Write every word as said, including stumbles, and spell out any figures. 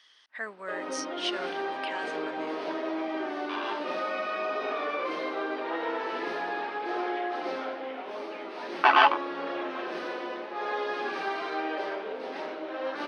Her words showed him the chasm anew.